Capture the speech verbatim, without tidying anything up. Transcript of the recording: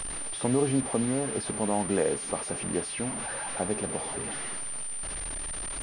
Son origine première est cependant anglaise par sa filiation avec la Borée.